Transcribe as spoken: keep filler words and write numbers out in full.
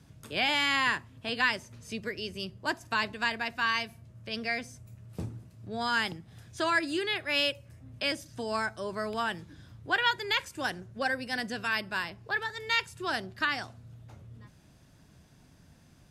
Yeah. Hey, guys, super easy. What's five divided by five? Fingers? One. So our unit rate is four over one. What about the next one? What are we going to divide by? What about the next one, Kyle?